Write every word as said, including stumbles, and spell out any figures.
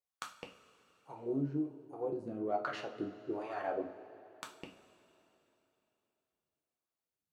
Omunju ahu oruziba rwa kashatu niho yarabamu.